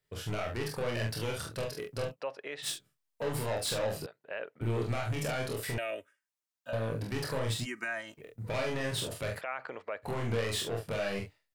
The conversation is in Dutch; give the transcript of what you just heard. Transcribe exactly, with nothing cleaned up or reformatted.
naar Bitcoin en terug, dat, dat, dat is overal hetzelfde. Hè? Ik bedoel, het maakt niet uit of je nou uh, de bitcoins die je bij Binance of bij Kraken of bij Coinbase of bij